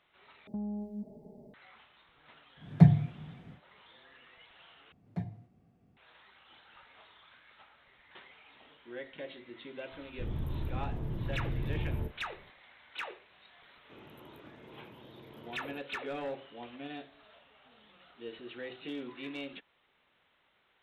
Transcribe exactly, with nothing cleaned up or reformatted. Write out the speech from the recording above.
Rick catches the tube. That's going to give Scott second position. One minute to go. One minute. This is race two. D-main.